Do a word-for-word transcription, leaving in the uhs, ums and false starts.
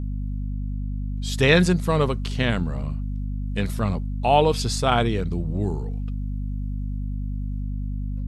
stands in front of a camera in front of all of society and the world